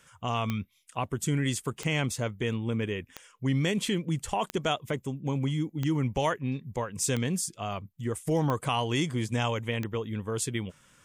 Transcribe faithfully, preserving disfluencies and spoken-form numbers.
Um, opportunities for camps have been limited. We mentioned, we talked about, in fact, when we, you, you and Barton, Barton Simmons, uh, your former colleague who's now at Vanderbilt University,